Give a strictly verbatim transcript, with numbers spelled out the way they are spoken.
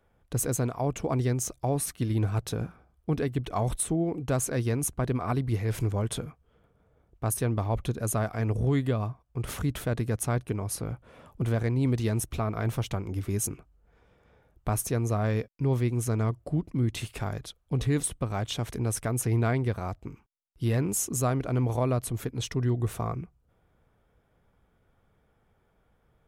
dass er sein Auto an Jens ausgeliehen hatte. Und er gibt auch zu, dass er Jens bei dem Alibi helfen wollte. Bastian behauptet, er sei ein ruhiger und friedfertiger Zeitgenosse und wäre nie mit Jens' Plan einverstanden gewesen. Bastian sei nur wegen seiner Gutmütigkeit und Hilfsbereitschaft in das Ganze hineingeraten. Jens sei mit einem Roller zum Fitnessstudio gefahren.